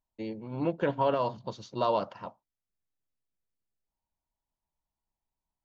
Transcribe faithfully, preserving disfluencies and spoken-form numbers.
ممكن احاول اخصص لها وقت حب.